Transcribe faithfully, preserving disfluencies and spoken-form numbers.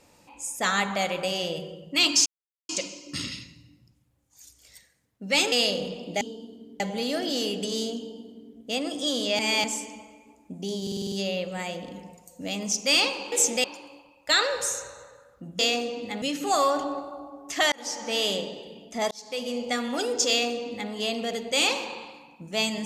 Saturday. Next. Wednesday. W E D N E S D A Y. Wednesday. Wednesday comes day before Thursday. Thursday ginta munche namge ಏನು ಬರುತ್ತೆ Wednesday.